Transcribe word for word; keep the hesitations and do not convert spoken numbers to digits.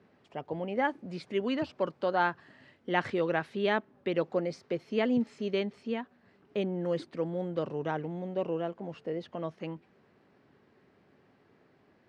nuestra comunidad, distribuidos por toda la geografía, pero con especial incidencia en nuestro mundo rural, un mundo rural, como ustedes conocen,